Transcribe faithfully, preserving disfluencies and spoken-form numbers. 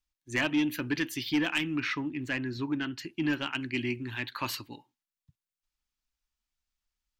Serbien verbittet sich jede Einmischung in seine sogenannte innere Angelegenheit Kosovo.